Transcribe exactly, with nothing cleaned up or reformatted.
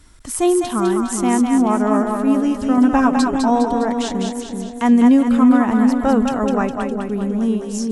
At the same time, sand and water are freely thrown about in all directions, and the newcomer and his boat are wiped with green leaves.